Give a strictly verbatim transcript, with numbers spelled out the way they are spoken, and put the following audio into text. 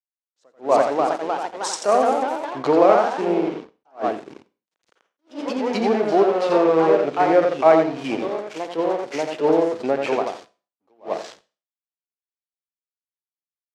Согласный. Согласный ай. Или вот, например, ай. Что значит глаз? Глаз.